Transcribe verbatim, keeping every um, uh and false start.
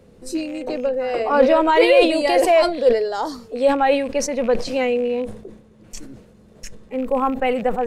चीनी के बगैर। और जो हमारी ये यूके से अल्हम्दुलिल्लाह ये हमारी यूके से जो बच्ची आई हुई हैं, इनको हम पहली दफा